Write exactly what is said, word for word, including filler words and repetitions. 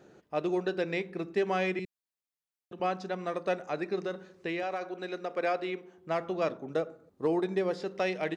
അതുകൊണ്ട് തന്നെ കൃത്യമായ രീതിയിൽ നിർമ്മാർജ്ജനം നടത്താൻ അധികൃതർ തയ്യാറാകുന്നില്ലെന്ന പരാതിയും നാട്ടുകാർക്കുണ്ട്. റോഡിന്റെ വശത്തായി അടി